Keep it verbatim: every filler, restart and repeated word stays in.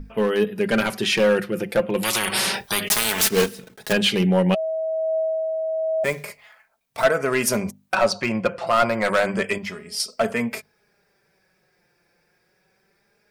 or they're going to have to share it with a couple of other big teams with potentially more money. I think part of the reason has been the planning around the injuries. I think